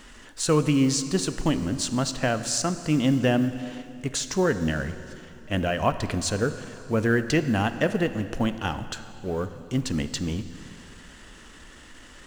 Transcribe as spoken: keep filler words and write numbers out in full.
So these disappointments must have something in them extraordinary, and I ought to consider whether it did not evidently point out or intimate to me